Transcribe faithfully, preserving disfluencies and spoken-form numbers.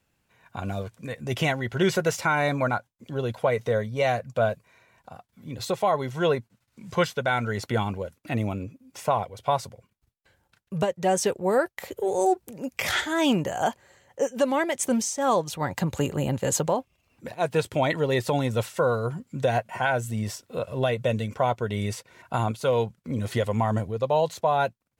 Uh, now, they can't reproduce at this time. We're not really quite there yet, but uh, you know, so far we've really pushed the boundaries beyond what anyone thought was possible. But does it work? Well, kinda. The marmots themselves weren't completely invisible. At this point, really, it's only the fur that has these uh, light-bending properties. Um, so, you know, if you have a marmot with a bald spot,